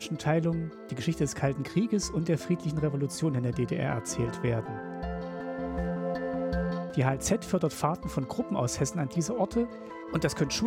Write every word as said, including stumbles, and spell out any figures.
Teilung, die Geschichte des Kalten Krieges und der friedlichen Revolution in der D D R erzählt werden. Die H L Z fördert Fahrten von Gruppen aus Hessen an diese Orte und das können Schulen